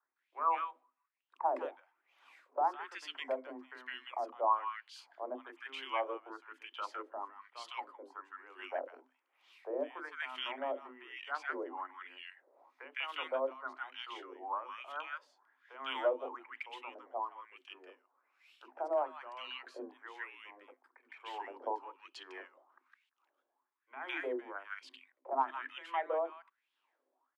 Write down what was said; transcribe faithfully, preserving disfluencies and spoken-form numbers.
Well, kinda. Scientists have been conducting experiments on dogs on if they truly love us or if they just suffer from Stockholm syndrome really badly. The answer they found may not be exactly what you want to hear. They found that dogs don't actually love us, they only love what we control them and tell them what they do. It's kind of like dogs enjoy being controlled and told what to do. Now you may be asking, can I untrain my dog?